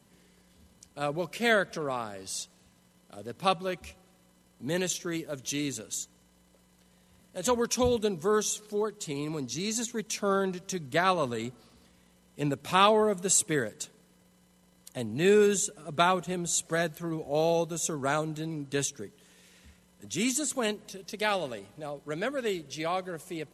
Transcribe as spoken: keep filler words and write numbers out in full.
uh, will characterize uh, the public ministry of Jesus. And so we're told in verse fourteen, when Jesus returned to Galilee in the power of the Spirit, and news about him spread through all the surrounding district. Jesus went to Galilee. Now, remember the geography of